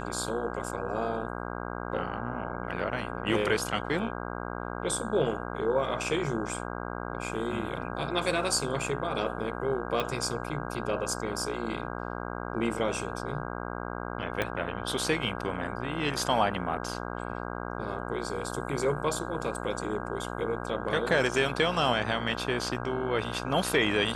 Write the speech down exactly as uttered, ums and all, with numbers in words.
de som pra falar. Ah, melhor ainda. E é, o preço tranquilo? Preço bom, eu achei justo. Achei. Na verdade, assim, eu achei barato, né? Pra a atenção que, que dá das crianças aí, livra a gente, né? É verdade, um sosseguinho pelo menos. E eles estão lá animados. Ah, pois é. Se tu quiser, eu passo o contato pra ti depois, porque ela trabalha. Eu quero dizer, eu não tenho não. É realmente esse do. A gente não fez. A gente